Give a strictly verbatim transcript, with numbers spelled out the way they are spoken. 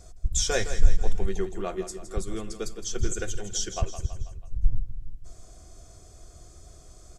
Trzech, odpowiedział kulawiec, ukazując bez potrzeby zresztą trzy palce.